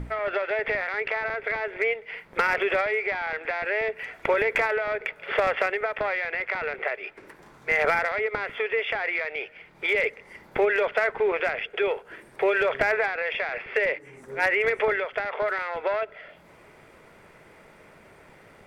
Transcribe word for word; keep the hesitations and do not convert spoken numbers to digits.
آزادای تهران، کرج، قزوین، محدودهای گرمدره، پل کلاک، ساسانی و پایانه کلانتری. محورهای مسعود شریانی: یک، پل دختر کوهدشت. دو، پل دختر دره‌شهر. سه، قدیم پل دختر خرم‌آباد.